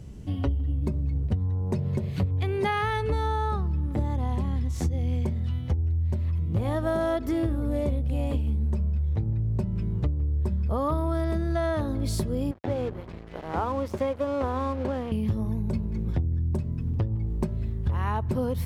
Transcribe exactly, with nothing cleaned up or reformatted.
And I know that I said I'd never do it again. Oh, well, I love you, sweet baby, but I always take a long way home. I put